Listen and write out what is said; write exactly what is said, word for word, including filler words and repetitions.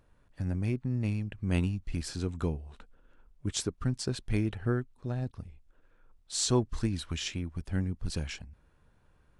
And the maiden named many pieces of gold, which the princess paid her gladly, so pleased was she with her new possession.